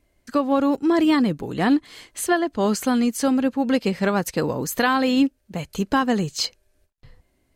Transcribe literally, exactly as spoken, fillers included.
Govoru Marijane Buljan s veleposlanicom Republike Hrvatske u Australiji Beti Pavelić.